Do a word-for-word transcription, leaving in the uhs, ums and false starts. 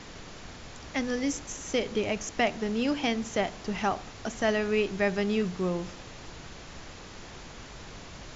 analysts said they expect the new handset to help accelerate revenue growth